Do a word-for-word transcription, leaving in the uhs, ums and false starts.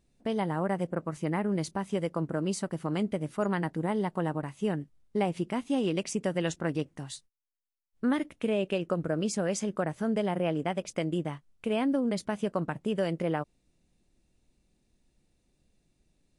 papel a la hora de proporcionar un espacio de compromiso que fomente de forma natural la colaboración, la eficacia y el éxito de los proyectos. Mark cree que el compromiso es el corazón de la realidad extendida, creando un espacio compartido entre la